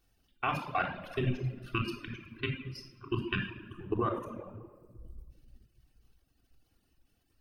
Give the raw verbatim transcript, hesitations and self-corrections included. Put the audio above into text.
After I had finished the first batch of papers, I was getting to the work.